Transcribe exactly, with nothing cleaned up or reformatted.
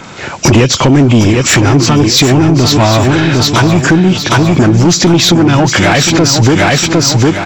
Und jetzt kommen die Finanzsanktionen, das war das angekündigt, man wusste nicht so genau, greift das, greift das, wird